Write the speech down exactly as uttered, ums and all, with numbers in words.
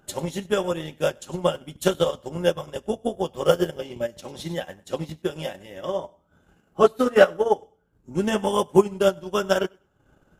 정신병원이니까 정말 미쳐서 동네방네 꼬꼬꼬 돌아다니는 건 이 정신이 아니, 정신병이 아니에요. 헛소리하고 눈에 뭐가 보인다, 누가 나를